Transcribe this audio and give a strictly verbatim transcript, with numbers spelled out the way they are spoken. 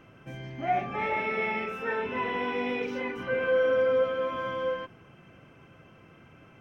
It makes the nations free.